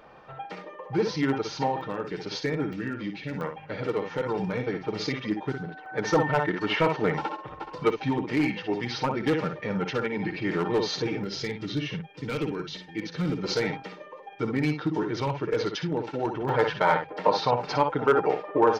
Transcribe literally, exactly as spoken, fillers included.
This year, the small car gets a standard rear-view camera ahead of a federal mandate for the safety equipment and some package reshuffling. The fuel gauge will be slightly different and the turning indicator will stay in the same position. In other words, it's kind of the same. The Mini Cooper is offered as a two or four door hatchback, a soft top convertible, or a